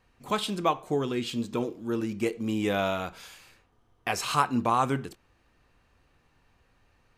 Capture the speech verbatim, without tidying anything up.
Questions about correlations don't really get me uh, as hot and bothered.